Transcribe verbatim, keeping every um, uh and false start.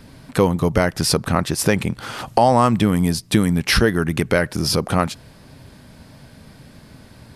go and go back to subconscious thinking. All I'm doing is doing the trigger to get back to the subconscious.